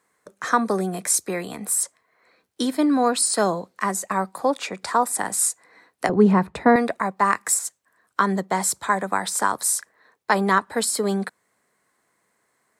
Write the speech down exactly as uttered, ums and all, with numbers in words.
humbling experience, even more so as our culture tells us that we have turned our backs on the best part of ourselves by not pursuing